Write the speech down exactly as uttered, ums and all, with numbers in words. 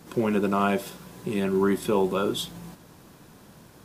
point of the knife and refill those.